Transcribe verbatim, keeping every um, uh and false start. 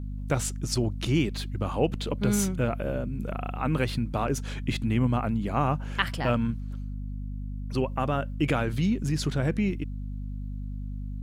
das so geht überhaupt, ob das mhm. äh, äh, anrechenbar ist. Ich nehme mal an, ja. Ach klar. Ähm, so, aber egal wie, sie ist total happy.